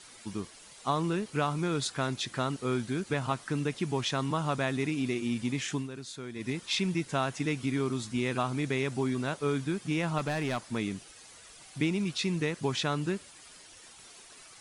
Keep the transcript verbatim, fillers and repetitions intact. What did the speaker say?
oldu. Anlı, Rahmi Özkan çıkan öldü ve hakkındaki boşanma haberleri ile ilgili şunları söyledi: "Şimdi tatile giriyoruz diye Rahmi Bey'e boyuna öldü diye haber yapmayın. Benim için de boşandı